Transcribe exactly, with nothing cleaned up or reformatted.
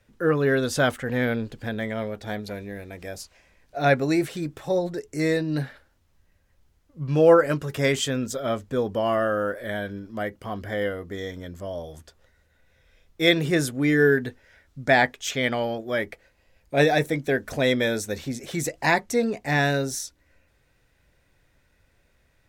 earlier this afternoon, depending on what time zone you're in, I guess. I believe he pulled in more implications of Bill Barr and Mike Pompeo being involved in his weird back channel. Like, I, I think their claim is that he's he's acting as